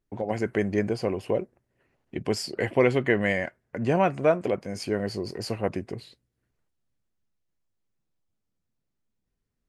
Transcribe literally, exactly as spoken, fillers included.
un poco más dependientes a lo usual. Y pues es por eso que me llama tanto la atención esos, esos gatitos.